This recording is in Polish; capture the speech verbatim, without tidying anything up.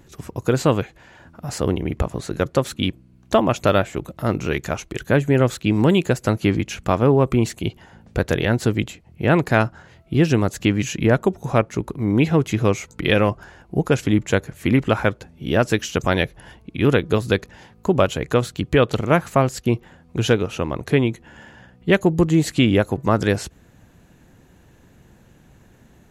okresowych, a są nimi Paweł Sygartowski, Tomasz Tarasiuk, Andrzej Kaszpir-Kaźmierowski, Monika Stankiewicz, Paweł Łapiński, Peter Jancowicz, Jan K., Jerzy Mackiewicz, Jakub Kucharczuk, Michał Cichosz, Piero, Łukasz Filipczak, Filip Lachert, Jacek Szczepaniak, Jurek Gozdek, Kuba Czajkowski, Piotr Rachwalski, Grzegorz Szoman-König, Jakub Burdziński, Jakub Madrias,